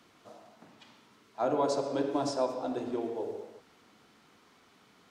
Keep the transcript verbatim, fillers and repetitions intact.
How do I submit myself under your will?